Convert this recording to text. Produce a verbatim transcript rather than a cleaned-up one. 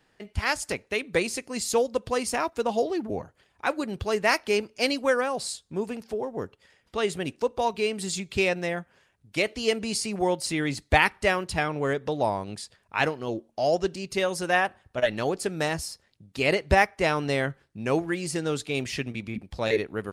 fantastic. They basically sold the place out for the Holy War. I wouldn't play that game anywhere else moving forward. Play as many football games as you can there. Get the N B C World Series back downtown where it belongs. I don't know all the details of that, but I know it's a mess. Get it back down there. No reason those games shouldn't be being played at River